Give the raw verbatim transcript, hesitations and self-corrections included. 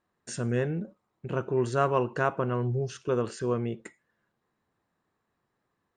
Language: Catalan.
Intensament, recolzava el cap en el muscle del seu amic.